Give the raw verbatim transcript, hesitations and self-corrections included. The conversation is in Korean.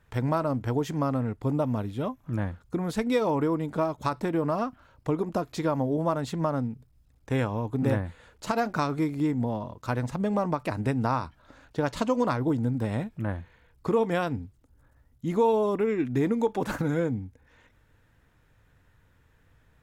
백만 원, 백오십만 원을 번단 말이죠. 네. 그러면 생계가 어려우니까 과태료나 벌금 딱지가 뭐 오만 원, 십만 원 돼요. 근데 네. 차량 가격이 뭐 가령 삼백만 원밖에 안 된다. 제가 차종은 알고 있는데 네. 그러면 이거를 내는 것보다는